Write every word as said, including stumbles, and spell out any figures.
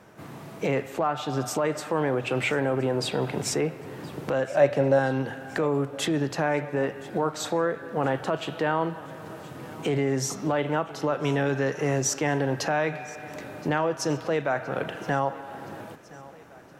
It flashes its lights for me, which I'm sure nobody in this room can see. But I can then go to the tag that works for it. When I touch it down, it is lighting up to let me know that it has scanned in a tag. Now it's in playback mode. Now,